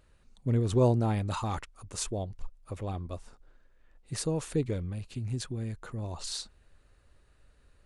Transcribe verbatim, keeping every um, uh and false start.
When he was well nigh in the heart of the swamp of Lambeth, he saw a figure making his way across.